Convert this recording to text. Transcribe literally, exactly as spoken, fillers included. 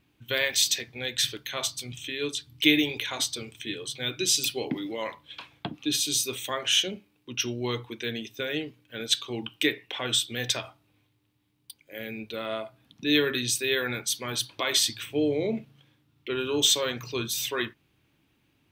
advanced techniques for custom fields, getting custom fields. Now this is what we want. This is the function which will work with any theme, and it's called get post meta. And uh, there it is there in its most basic form, but it also includes three